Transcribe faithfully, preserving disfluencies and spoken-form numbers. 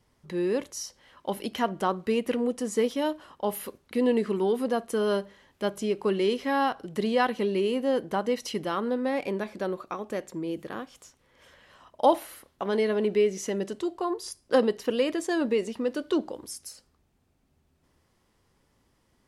gebeurt. Of ik had dat beter moeten zeggen. Of kunnen u geloven dat, uh, dat die collega drie jaar geleden dat heeft gedaan met mij en dat je dat nog altijd meedraagt. Of wanneer we niet bezig zijn met de toekomst, uh, met het verleden, zijn we bezig met de toekomst.